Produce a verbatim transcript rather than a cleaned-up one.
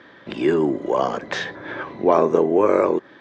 You want, while the world